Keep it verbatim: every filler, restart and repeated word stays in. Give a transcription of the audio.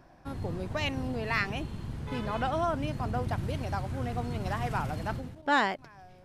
Của người quen, người làng ấy thì nó đỡ hơn, nhưng còn đâu chẳng biết người ta có phun hay không, nhưng người ta hay bảo là người ta không phun. But